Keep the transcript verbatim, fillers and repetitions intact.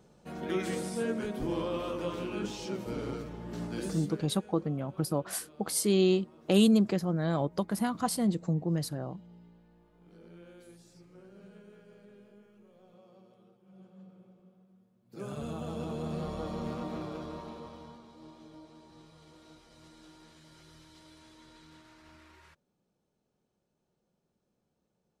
분도 계셨거든요. 그래서 혹시 A님께서는 어떻게 생각하시는지 궁금해서요.